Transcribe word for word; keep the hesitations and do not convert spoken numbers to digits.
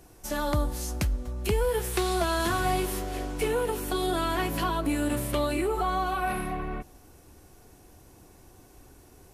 Beautiful life, beautiful life, how beautiful you are.